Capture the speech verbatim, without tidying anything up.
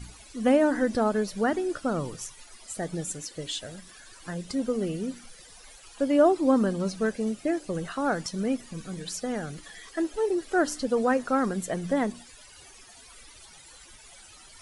"They are her daughter's wedding clothes," said Missus Fisher, "I do believe," for the old woman was working fearfully hard to make them understand, and pointing first to the white garments and then